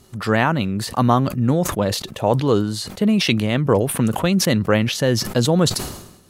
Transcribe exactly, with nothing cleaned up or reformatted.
drownings among Northwest toddlers. Tanisha Gambrell from the Queensland branch says as almost